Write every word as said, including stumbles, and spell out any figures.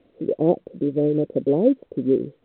We ought to be very much obliged to you